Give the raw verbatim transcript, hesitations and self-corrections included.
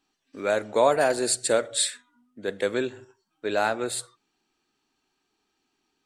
Where God has his church, the devil will have his